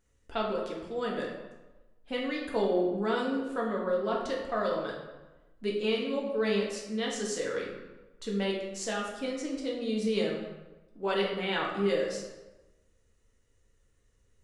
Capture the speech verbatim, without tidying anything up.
Public employment. Henry Cole wrung from a reluctant Parliament the annual grants necessary to make South Kensington Museum what it now is.